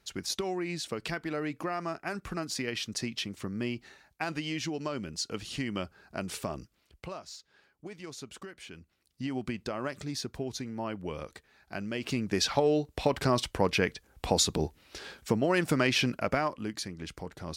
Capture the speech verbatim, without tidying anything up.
with stories, vocabulary, grammar and pronunciation teaching from me, and the usual moments of humour and fun. Plus, with your subscription, you will be directly supporting my work and making this whole podcast project possible. For more information about Luke's English Podcast